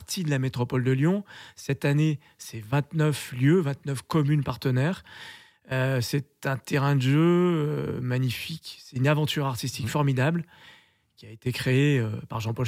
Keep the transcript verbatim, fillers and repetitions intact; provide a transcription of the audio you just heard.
partie de la métropole de Lyon. Cette année, c'est vingt-neuf lieux, vingt-neuf communes partenaires. Euh, c'est un terrain de jeu euh, magnifique. C'est une aventure artistique mmh. formidable qui a été créée euh, par Jean-Paul